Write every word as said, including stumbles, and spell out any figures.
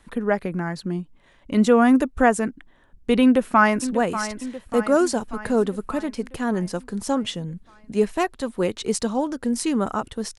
could recognize me. Enjoying the present, bidding defiance waste, there grows up a code of accredited canons of consumption, the effect of which is to hold the consumer up to a